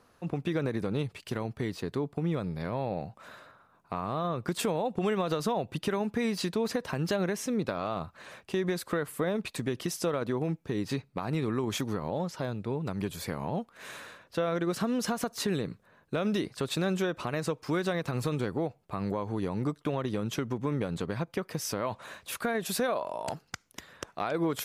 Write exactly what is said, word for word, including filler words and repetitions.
봄비가 내리더니 비키라 홈페이지에도 봄이 왔네요. 아, 그쵸. 봄을 맞아서 비키라 홈페이지도 새 단장을 했습니다. 케이비에스 쿨 에프엠, 비투비의 키스 더 라디오 홈페이지 많이 놀러 오시고요. 사연도 남겨주세요. 자, 그리고 삼사사칠님. 람디, 저 지난주에 반에서 부회장에 당선되고 방과 후 연극 동아리 연출 부분 면접에 합격했어요. 축하해주세요. 아이고,